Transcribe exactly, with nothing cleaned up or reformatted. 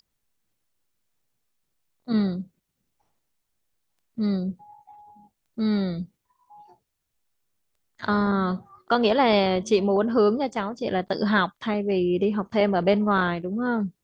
Ừm. Ừm. Ừm. Ờ, có nghĩa là chị muốn hướng cho cháu chị là tự học thay vì đi học thêm ở bên ngoài đúng không?